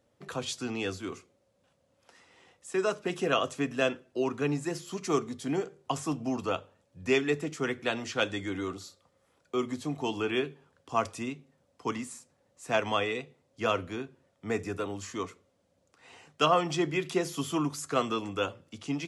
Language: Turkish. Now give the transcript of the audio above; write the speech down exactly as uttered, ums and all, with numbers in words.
kaçtığını yazıyor. Sedat Peker'e atfedilen organize suç örgütünü asıl burada devlete çöreklenmiş halde görüyoruz. Örgütün kolları parti, polis, sermaye, yargı, medyadan oluşuyor. Daha önce bir kez Susurluk skandalında, ikinci